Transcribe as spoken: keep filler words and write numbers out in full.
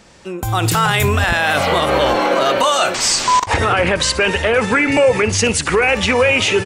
On time as, well, uh, bugs. I have spent every moment since graduation